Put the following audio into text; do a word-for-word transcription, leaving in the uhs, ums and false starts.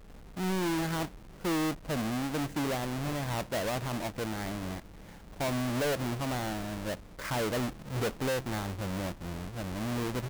มีนะครับคือผมเป็นฟรีแลนซ์ใช่ไหมครับแต่ว่าทำออร์แกไนซ์เนี่ยพอโลกนี้เข้ามาแบบใครก็ยกเลิกงานผมหมดผมไม่รู้จะ